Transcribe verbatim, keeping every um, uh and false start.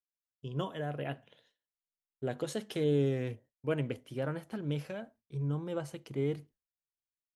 Y no, era real. La cosa es que, bueno, investigaron esta almeja y no me vas a creer